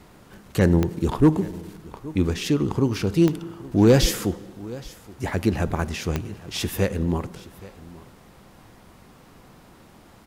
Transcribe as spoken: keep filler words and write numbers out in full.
كانوا يخرجوا يبشروا يخرجوا الشياطين ويشفوا، دي هاجي لها بعد شويه، شفاء المرضى.